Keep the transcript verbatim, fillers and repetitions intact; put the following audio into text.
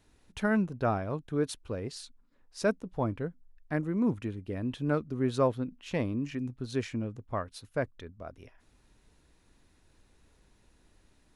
turned the dial to its place, set the pointer, and removed it again to note the resultant change in the position of the parts affected by the act.